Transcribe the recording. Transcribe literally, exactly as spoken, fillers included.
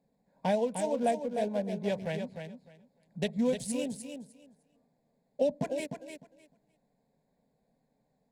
I also would like to tell my media friends that you have seen openly